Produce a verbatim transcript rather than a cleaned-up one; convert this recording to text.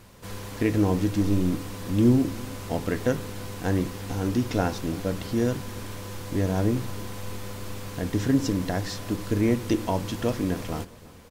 create an object using new operator and, it, and the class name. But here we are having a different syntax to create the object of inner class.